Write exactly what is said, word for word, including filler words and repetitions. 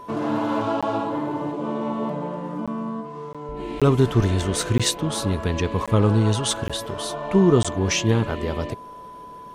Laudetur Jezus Chrystus, niech będzie pochwalony Jezus Chrystus. Tu rozgłośnia Radia Watykańskiego.